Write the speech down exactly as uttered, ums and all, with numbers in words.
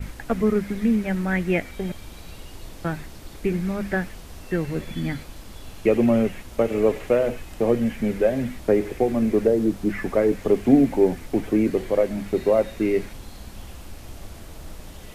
або розуміння має спільнота цього дня? Я думаю, перш за все, сьогоднішній день – це і спомин людей, які шукають притулку у своїй безпорадній ситуації,